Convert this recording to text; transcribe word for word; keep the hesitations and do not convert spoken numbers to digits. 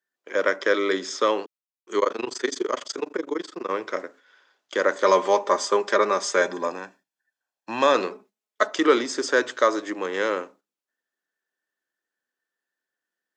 Era aquela eleição, eu eu não sei se eu acho que você não pegou isso não, hein, cara. Que era aquela votação que era na cédula, né? Mano, aquilo ali, você saía de casa de manhã,